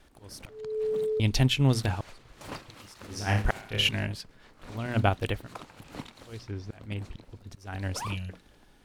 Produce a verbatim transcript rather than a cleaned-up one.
The intention was to help design practitioners to learn about the different choices that made people the designers need.